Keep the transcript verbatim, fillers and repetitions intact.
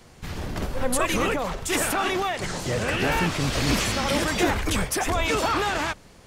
I'm ready to go. Just tell me when. Yeah, nothing can finish. It's not over yet. Try and not happen.